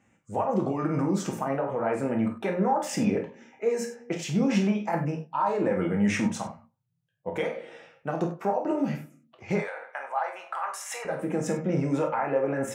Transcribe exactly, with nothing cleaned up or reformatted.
One of the golden rules to find out horizon when you cannot see it is it's usually at the eye level when you shoot someone. Okay? Now the problem here and why we can't say that we can simply use our eye level and